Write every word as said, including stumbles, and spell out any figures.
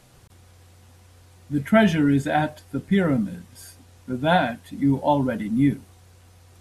The treasure is at the Pyramids. That you already knew.